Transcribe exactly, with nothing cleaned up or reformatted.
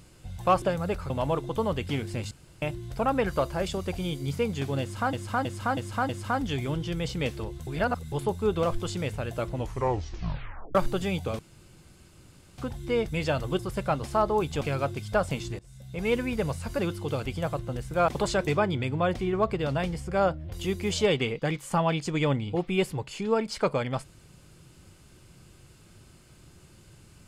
バースタイまで守ることのできる選手。トランベルとは対照的ににせんじゅうごねんさんじゅうよん巡目指名といらなく遅くドラフト指名されたこのフランス。ドラフト順位とは作ってメジャーのブーストセカンドサードを一応駆け上がってきた選手です。エムエルビー でも昨で打つことができなかったんですが、今年は出番に恵まれているわけではないんですが、じゅうきゅう試合で打率さんわりいちぶよんり、オーピーエス もきゅうわり近くあります。